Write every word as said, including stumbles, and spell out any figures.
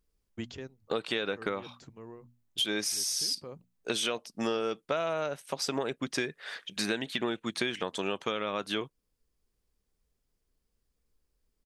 Weekend, Ok, Hurry Up d'accord. Tomorrow. J'ai Tu l'as écouté ou s- pas? j'ai ent- euh, pas forcément écouté. J'ai des amis qui l'ont écouté, je l'ai entendu un peu à la radio.